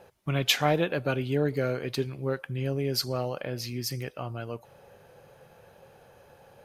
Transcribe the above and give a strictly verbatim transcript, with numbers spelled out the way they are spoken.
When I tried it about a year ago, it didn't work nearly as well as using it on my local